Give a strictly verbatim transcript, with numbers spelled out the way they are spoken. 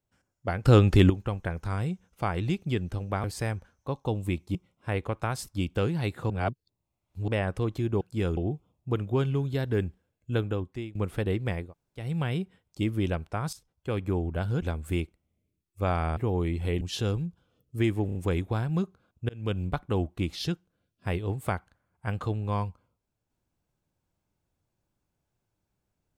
Bản thân thì luôn trong trạng thái phải liếc nhìn thông báo xem có công việc gì hay có task gì tới hay không ạ. Mẹ thôi chưa đột giờ ngủ, mình quên luôn gia đình. Lần đầu tiên mình phải để mẹ gọi cháy máy chỉ vì làm task cho dù đã hết làm việc. Và rồi hệ sớm, vì vùng vẫy quá mức nên mình bắt đầu kiệt sức, hay ốm vặt, ăn không ngon.